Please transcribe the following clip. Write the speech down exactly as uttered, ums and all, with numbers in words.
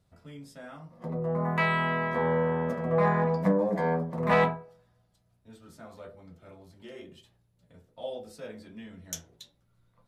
Clean sound. Here's what it sounds like when the pedal is engaged. With all the settings at noon here.